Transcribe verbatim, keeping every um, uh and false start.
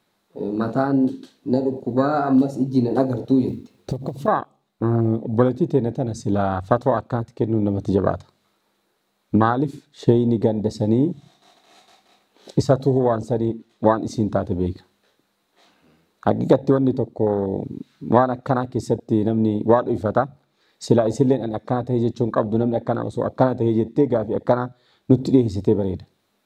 mataan na dhukkubaa ammas ijji na agartuu jetti. Tokkoffaa obboleettii teenya tana silaa fatwa akkaatti kennuun namatti jabaata. Maaliif shayni gandasanii isatu waan sanii waan isiin taate beeka. Haqiqatti wanni tokko waan akkanaa keessatti namni waan dhuunfata silaa isilleen an akkana ta'e jechuun qabdu namni akkana osoo akkana ta'e jettee gaafi akkana nutti dhiyeessitee bareeda.